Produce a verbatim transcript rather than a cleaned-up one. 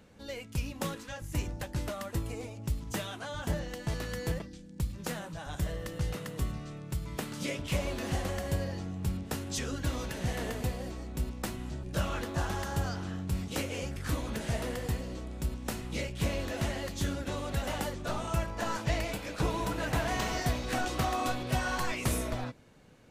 लेकी मौज रस्सी तक दौड़ के जाना है, जाना है। ये खेल है, जुनून है, दौड़ता ये एक खून है। ये खेल है, जुनून है, दौड़ता एक खून है। Come on guys!